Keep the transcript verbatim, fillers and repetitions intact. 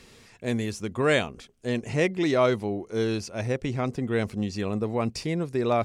And there's the ground. And Hagley Oval is a happy hunting ground for New Zealand. They've won ten of their last